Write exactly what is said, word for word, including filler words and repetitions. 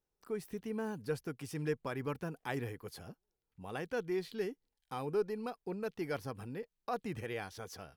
को स्थितिमा जस्तो किसिमले परिवर्तन आइरहेको छ, मलाई त देशले आउँदो दिनमा उन्नति गर्छ भन्ने अति धेरै आशा छ।